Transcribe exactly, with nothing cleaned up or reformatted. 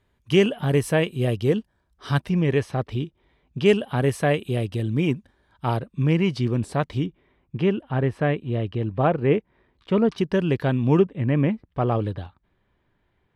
ᱜᱮᱞᱟᱨᱮᱥᱟᱭ ᱮᱭᱟᱭᱜᱮᱞ ᱦᱟᱹᱛᱤ ᱢᱮᱨᱮ ᱥᱟᱛᱷᱤ ᱜᱮᱞᱟᱨᱮᱥᱟᱭ ᱮᱭᱟᱭᱜᱮᱞ ᱢᱤᱛ ᱟᱨ ᱢᱮᱨᱮ ᱡᱤᱵᱚᱱ ᱥᱟᱛᱷᱤ ᱜᱮᱞᱟᱨᱮᱥᱟᱭ ᱮᱭᱟᱭᱜᱮᱞ ᱵᱟᱨ ᱨᱮ ᱪᱚᱞᱚᱛ ᱪᱤᱛᱟᱹᱨ ᱞᱮᱠᱟᱱ ᱢᱩᱲᱩᱫ ᱮᱱᱮᱢ ᱮ ᱯᱟᱞᱟᱣ ᱞᱮᱫᱟ ᱾